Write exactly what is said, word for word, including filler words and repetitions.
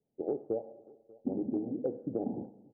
recherche dans les pays occidentaux.